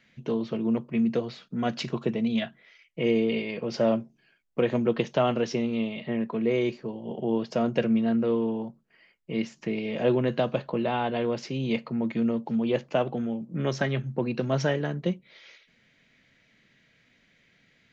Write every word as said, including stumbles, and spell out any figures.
o algunos primitos más chicos que tenía. Eh, o sea, por ejemplo, que estaban recién eh, en el colegio o estaban terminando este, alguna etapa escolar, algo así, y es como que uno, como ya está como unos años un poquito más adelante.